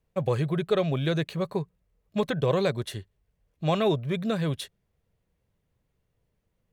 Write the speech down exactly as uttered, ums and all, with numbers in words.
ବହିଗୁଡ଼ିକର ମୂଲ୍ୟ ଦେଖିବାକୁ ମୋତେ ଡର ଲାଗୁଛି, ମନ ଉଦ୍‌ବିଗ୍ନ ହେଉଛି।